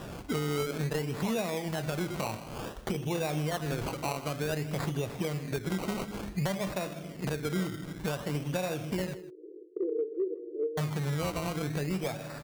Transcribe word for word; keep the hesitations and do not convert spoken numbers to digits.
eh, reducida o una tarifa que pueda ayudarles a cambiar esta situación de crisis, vamos a requerir la solicitar al C I E S mantenedor de la diga